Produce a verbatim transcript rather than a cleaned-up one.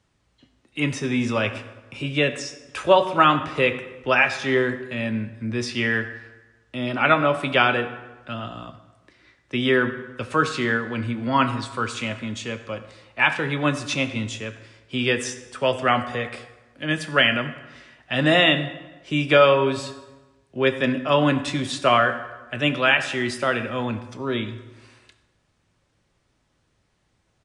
into these, like, he gets twelfth round pick last year and, and this year. And I don't know if he got it uh, the year, the first year when he won his first championship, but after he wins the championship, he gets twelfth round pick, and it's random. And then he goes with an oh and two start. I think last year he started oh and three.